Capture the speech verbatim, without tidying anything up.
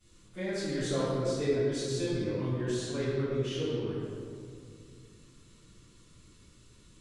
Fancy yourself in the state of Mississippi among your slave-whipping chivalry.